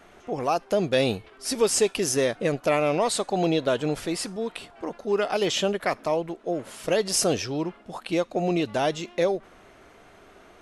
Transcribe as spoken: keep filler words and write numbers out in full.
por lá também. Se você quiser entrar na nossa comunidade no Facebook, procura Alexandre Cataldo ou Fred Sanjuro, porque a comunidade é o